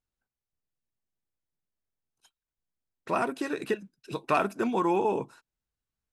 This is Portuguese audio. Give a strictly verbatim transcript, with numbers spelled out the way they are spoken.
Claro que ele que ele claro que demorou